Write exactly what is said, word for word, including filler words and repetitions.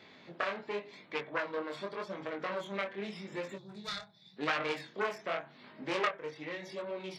Que cuando nosotros enfrentamos una crisis de seguridad, la respuesta de la presidencia municipal